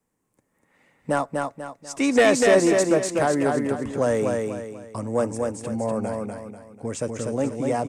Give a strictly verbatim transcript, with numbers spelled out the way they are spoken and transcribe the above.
Now, now, now, Steve Nash said he expects Kyrie Irving to play on Wednesday, tomorrow night. Of course, that's a lengthy absence.